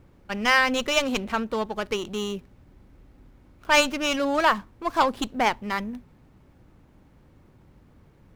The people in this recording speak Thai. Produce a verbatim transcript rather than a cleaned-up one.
วันหน้านี่ก็ยังเห็นทำตัวปกติดีใครจะไปรู้ล่ะว่าเขาคิดแบบนั้น